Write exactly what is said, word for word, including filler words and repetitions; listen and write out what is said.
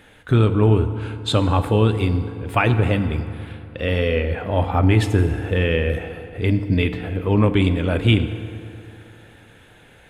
kød og blod, som har fået en fejlbehandling øh, og har mistet øh, enten et underben eller et helt